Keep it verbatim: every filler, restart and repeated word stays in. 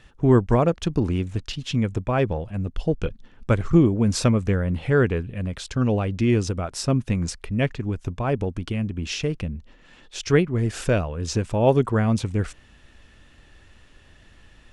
who were brought up to believe the teaching of the Bible and the pulpit, but who, when some of their inherited and external ideas about some things connected with the Bible began to be shaken, straightway fell as if all the grounds of their